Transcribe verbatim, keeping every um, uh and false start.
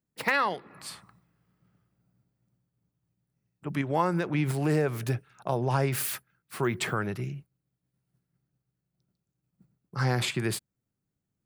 count. It'll be one that we've lived a life for eternity. I ask you this.